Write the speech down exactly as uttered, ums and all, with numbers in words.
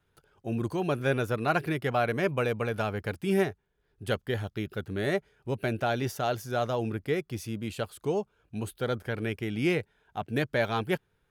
عمر کو مدنظر نہ رکھنے کے بارے میں بڑے بڑے دعوے کرتی ہیں جبکہ حقیقت میں وہ پینتالیس سال سے زیادہ عمر کے کسی بھی شخص کو مسترد کرنے کے لیے اپنے پیغام کے